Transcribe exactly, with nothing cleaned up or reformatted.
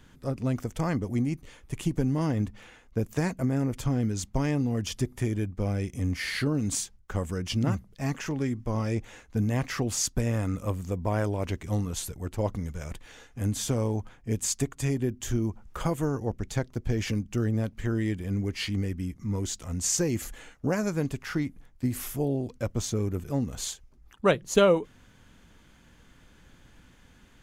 length of time. But we need to keep in mind that that amount of time is by and large dictated by insurance coverage, not mm. actually by the natural span of the biologic illness that we're talking about. And so it's dictated to cover or protect the patient during that period in which she may be most unsafe, rather than to treat the full episode of illness. Right. So